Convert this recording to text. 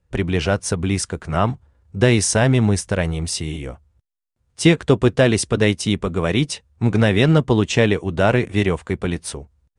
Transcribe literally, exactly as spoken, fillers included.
приближаться близко к нам, да и сами мы сторонимся ее. Те, кто пытались подойти и поговорить, мгновенно получали удары веревкой по лицу.